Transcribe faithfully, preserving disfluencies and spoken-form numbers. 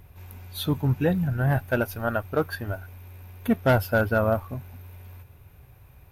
Su cumpleaños no es hasta la semana próxima. ¿Qué pasa allá abajo?